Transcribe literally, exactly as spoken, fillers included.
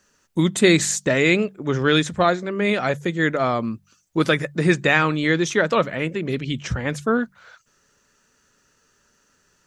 Ute staying was really surprising to me. I figured um, with like his down year this year, I thought if anything, maybe he'd transfer.